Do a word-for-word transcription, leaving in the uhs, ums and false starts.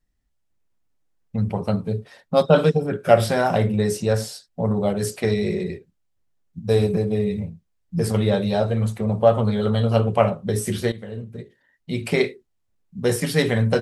Muy importante. No, tal vez acercarse a iglesias o lugares que de, de, de, de solidaridad en los que uno pueda conseguir al menos algo para vestirse diferente y que vestirse diferente